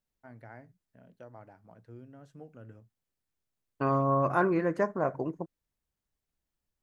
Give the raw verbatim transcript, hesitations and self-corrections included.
ăn cái ờ, cho bảo đảm mọi thứ nó smooth là được. Ờ, anh nghĩ là chắc là cũng không